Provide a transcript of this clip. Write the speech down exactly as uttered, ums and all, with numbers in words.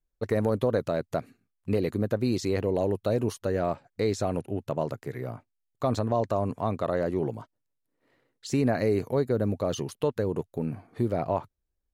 Melkein voin todeta, että neljäkymmentäviisi ehdolla ollutta edustajaa ei saanut uutta valtakirjaa. Kansanvalta on ankara ja julma. Siinä ei oikeudenmukaisuus toteudu, kun hyvä ah